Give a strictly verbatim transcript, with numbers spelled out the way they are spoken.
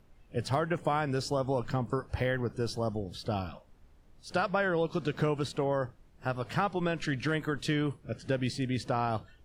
It's hard to find this level of comfort paired with this level of style. Stop by your local Tacova store, have a complimentary drink or two, that's W C B style,